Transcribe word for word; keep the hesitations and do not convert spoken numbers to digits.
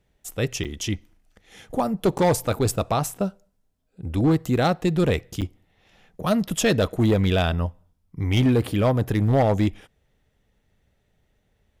Pasta e ceci. Quanto costa questa pasta? Due tirate d'orecchi. Quanto c'è da qui a Milano? Mille chilometri nuovi.